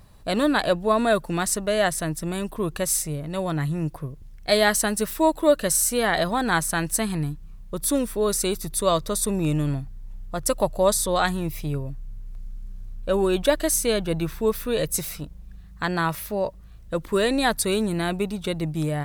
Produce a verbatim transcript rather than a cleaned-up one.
Ɛno na ɛboa ma Kumase bɛyɛ asanteman kuro kɛse ne wɔ n'ahenkuro. Ɛyɛ asantefo kuro kɛse a ɛhɔ na asantehene Otumfo Osei Tutu a ɔtɔ so mmienu no ɔte kɔkɔɔ so ahemfie wɔ. Ɛwɔ edwa kɛse a dwadifo firi atifi, anaafo, apuei ne atɔe nyinaa bedi dwade bia.